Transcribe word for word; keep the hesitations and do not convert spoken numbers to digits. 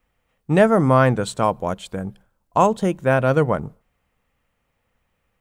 Never mind the stopwatch then. I'll take that other one.